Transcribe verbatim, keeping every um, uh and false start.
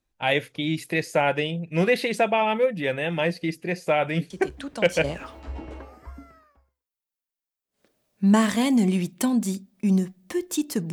Aí eu fiquei estressado, hein? Não deixei isso abalar meu dia, né? Mas fiquei estressado, hein? Qui était tout entière. Ma reine lui tendit une petite